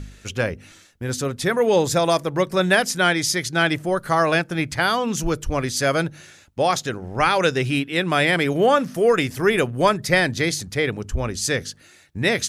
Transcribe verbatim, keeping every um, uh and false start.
Thursday. Minnesota Timberwolves held off the Brooklyn Nets ninety-six ninety-four. Karl Anthony Towns with twenty-seven. Boston routed the Heat in Miami one forty-three to one ten. Jason Tatum with twenty-six. Knicks